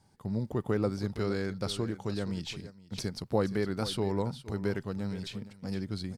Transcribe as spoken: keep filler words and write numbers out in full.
Comunque quella ad esempio de, da soli o con gli amici, nel senso puoi bere da solo, puoi bere con gli amici, meglio di così.